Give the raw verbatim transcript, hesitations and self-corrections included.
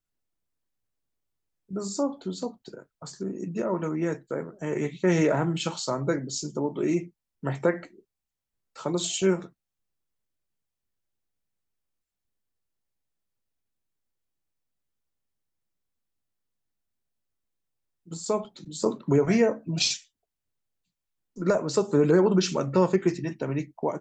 بالظبط بالظبط. اصل دي اولويات، فاهم؟ هي هي هي اهم شخص عندك، بس انت برضه ايه، محتاج تخلص الشغل. بالظبط بالظبط. وهي مش، لا بالظبط، اللي هي برضه مش مقدره فكره ان انت مليك وقت